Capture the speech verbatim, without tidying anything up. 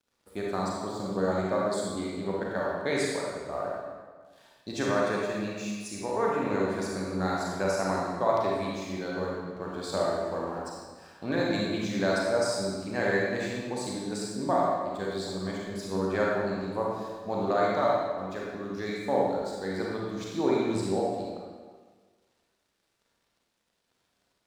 fie transpus într-o realitate subiectivă pe care o crezi foarte tare. E ceva ceea ce nici psihologii nu reușesc întotdeauna să dea seama de toate viciile lor de procesare de informații. Unele din viciile astea sunt inerente și imposibil de schimbat, e ceea ce se numește în psihologia cognitivă modularitate, conceptul lui Jerry Fowler. Spre exemplu, tu știi o iluzie optică.